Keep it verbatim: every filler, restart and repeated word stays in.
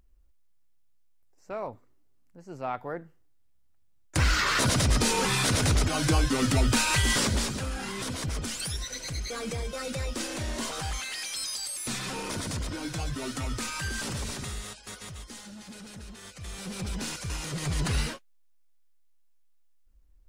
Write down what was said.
So, this is awkward.